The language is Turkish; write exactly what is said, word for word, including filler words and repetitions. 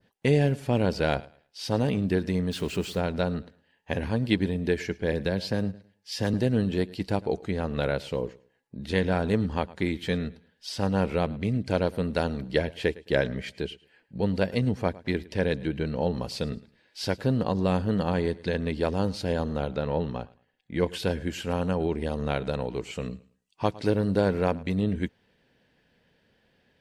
Eğer faraza, sana indirdiğimiz hususlardan herhangi birinde şüphe edersen, senden önce kitap okuyanlara sor. Celalim hakkı için sana Rabbin tarafından gerçek gelmiştir. Bunda en ufak bir tereddüdün olmasın. Sakın Allah'ın ayetlerini yalan sayanlardan olma. Yoksa hüsrana uğrayanlardan olursun. Haklarında Rabbinin hükmü